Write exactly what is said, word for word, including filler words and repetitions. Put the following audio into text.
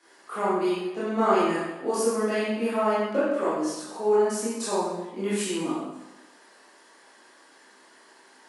Crombie, the miner, also remained behind but promised to call and see Tom in a few months.